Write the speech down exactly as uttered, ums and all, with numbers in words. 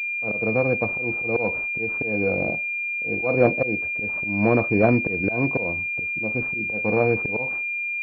para tratar de pasar un solo box, que es el, el Guardian ocho, que es un mono gigante blanco. No sé si te acordás de ese box.